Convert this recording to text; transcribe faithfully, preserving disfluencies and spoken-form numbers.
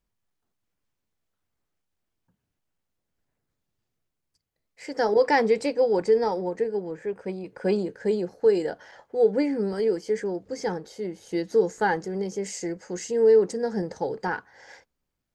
是的，我感觉这个我真的，我这个我是可以可以可以会的。我为什么有些时候不想去学做饭，就是那些食谱，是因为我真的很头大。